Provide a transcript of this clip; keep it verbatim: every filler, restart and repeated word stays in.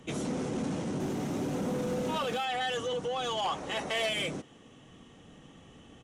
Oh, the guy had his little boy along. Hey.